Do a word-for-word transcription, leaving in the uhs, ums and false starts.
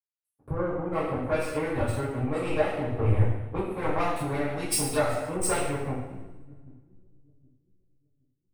Per Uno compressed air duster and mini vacuum cleaner, move their water to air leaks and dust inside your computer.